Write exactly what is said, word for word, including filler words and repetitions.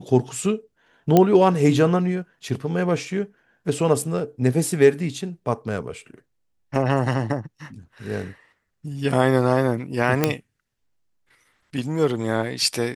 korkusu ne oluyor? O an heyecanlanıyor, çırpınmaya başlıyor ve sonrasında nefesi verdiği için batmaya başlıyor. Yani. Ya aynen aynen. Yani bilmiyorum ya işte